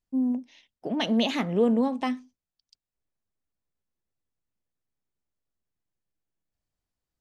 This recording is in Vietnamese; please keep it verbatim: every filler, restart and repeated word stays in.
Ừm, cũng mạnh mẽ hẳn luôn, đúng không ta?